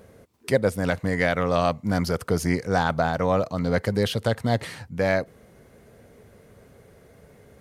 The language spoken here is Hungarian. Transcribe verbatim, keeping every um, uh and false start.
Kérdeznélek még erről a nemzetközi lábáról a növekedéseteknek, de